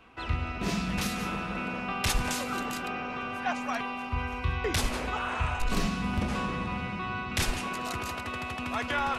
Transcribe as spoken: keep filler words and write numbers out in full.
That's right. I got it.